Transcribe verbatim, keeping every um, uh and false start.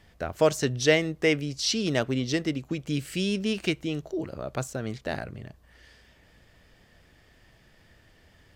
forse gente vicina, quindi gente di cui ti fidi che ti incula, passami il termine.